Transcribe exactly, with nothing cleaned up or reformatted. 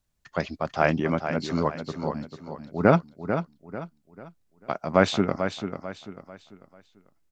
sprechen Parteien, die emotional bekommen. Oder? Oder? Oder? Oder? Weißt du, weißt du, weißt du, weißt du, weißt du.